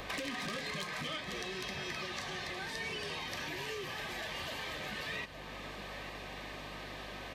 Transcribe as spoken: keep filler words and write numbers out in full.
They touched the cut.